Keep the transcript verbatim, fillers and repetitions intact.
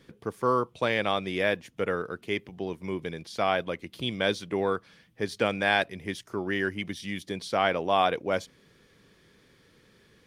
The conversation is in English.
prefer playing on the edge, but are, are capable of moving inside. Like Akeem Mesidor has done that in his career. He was used inside a lot at West.